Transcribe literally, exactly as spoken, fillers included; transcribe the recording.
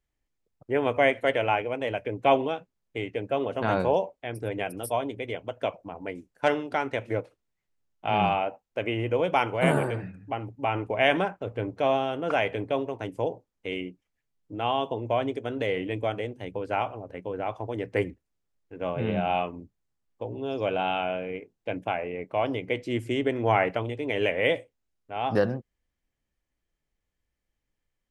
Nhưng mà quay quay trở lại cái vấn đề là trường công á, thì trường công ở trong thành Ừ. phố em thừa nhận nó có những cái điểm bất cập mà mình không can thiệp được. à, Ừ. Tại vì đối với bàn của em ở trường bàn bàn của em á, ở trường co nó dạy trường công trong thành phố thì nó cũng có những cái vấn đề liên quan đến thầy cô giáo, là thầy cô giáo không có nhiệt tình, rồi Ừ. à, cũng gọi là cần phải có những cái chi phí bên ngoài trong những cái ngày lễ đó. Đến